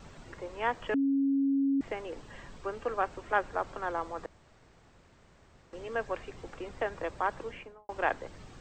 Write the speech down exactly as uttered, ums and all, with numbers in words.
Tenia cel senin. Vântul va sufla slab până la modern. Minime vor fi cuprinse între patru și nouă grade.